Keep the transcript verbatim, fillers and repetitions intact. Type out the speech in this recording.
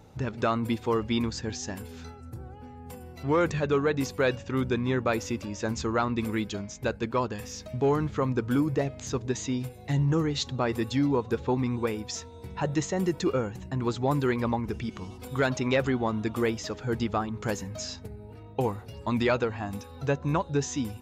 they've done before Venus herself. Word had already spread through the nearby cities and surrounding regions that the goddess, born from the blue depths of the sea and nourished by the dew of the foaming waves, had descended to earth and was wandering among the people, granting everyone the grace of her divine presence. Or, on the other hand, that not the sea,